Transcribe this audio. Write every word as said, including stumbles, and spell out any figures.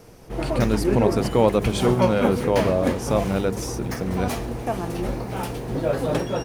Kan det på något sätt skada personer eller skada samhällets liksom,